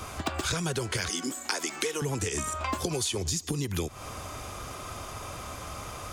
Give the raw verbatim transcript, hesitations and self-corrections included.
Ramadan Karim avec Belle Hollandaise. Promotion disponible dans